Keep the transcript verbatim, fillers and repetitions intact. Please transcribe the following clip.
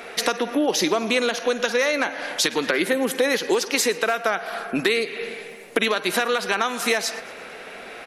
statu quo, si van bien las cuentas de AENA. ¿Se contradicen ustedes? ¿O es que se trata de privatizar las ganancias